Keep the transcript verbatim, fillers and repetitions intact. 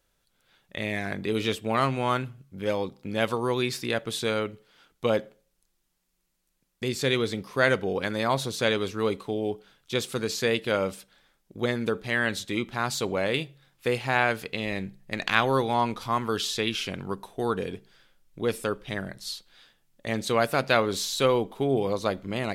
And it was just one-on-one. They'll never release the episode, but they said it was incredible. And they also said it was really cool just for the sake of when their parents do pass away, they have an, an hour-long conversation recorded with their parents. And so I thought that was so cool. I was like, man, I